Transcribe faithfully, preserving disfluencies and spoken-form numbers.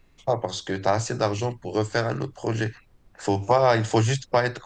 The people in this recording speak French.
Ah, parce que tu as assez d'argent pour refaire un autre projet. Faut pas, il faut juste pas être